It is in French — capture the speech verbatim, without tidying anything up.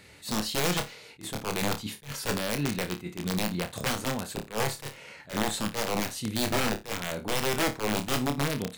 Son siège et sont pour des motifs personnels. Il avait été nommé il y a trois ans à ce poste. Le Santerre remercie vivement le père Guerrero pour le dévouement dont